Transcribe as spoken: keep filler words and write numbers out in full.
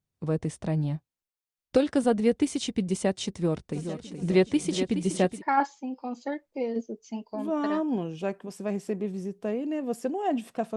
в этой стране. Только за две тысячи пятьдесят четвёртый. две тысячи пятьдесят. Ficar assim, com certeza, se encontrar. Vamos, já que você vai receber visita aí, né? Você não é de ficar